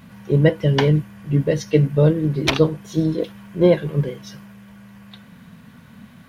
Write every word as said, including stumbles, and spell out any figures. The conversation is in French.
et matériel du basket-ball des Antilles néerlandaises.